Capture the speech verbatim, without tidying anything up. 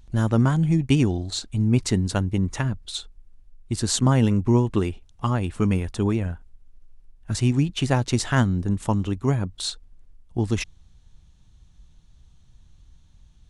Now the man who deals in mittens and in tabs is a smiling broadly, eye from ear to ear, as he reaches out his hand and fondly grabs all the sh